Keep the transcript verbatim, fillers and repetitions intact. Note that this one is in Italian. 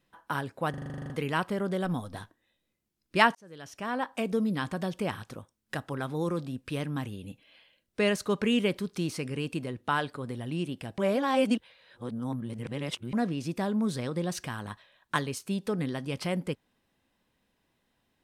al Quadrilatero della Moda. Piazza della Scala è dominata dal teatro, capolavoro di Pier Marini. Per scoprire tutti i segreti del palco della lirica una visita al Museo della Scala, allestito nell'adiacente